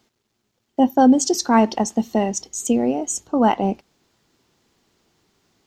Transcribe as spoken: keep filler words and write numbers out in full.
The film is described as the first "serious, poetic"